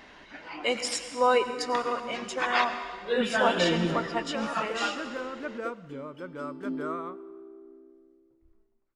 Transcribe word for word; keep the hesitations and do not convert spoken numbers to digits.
Exploit total internal reflection for catching fish.